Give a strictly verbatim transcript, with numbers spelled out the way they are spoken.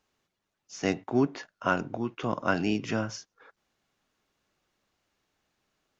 Se gut' al guto aliĝas,